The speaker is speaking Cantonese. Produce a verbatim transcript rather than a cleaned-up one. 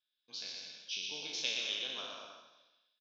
成全攻擊性嘅因為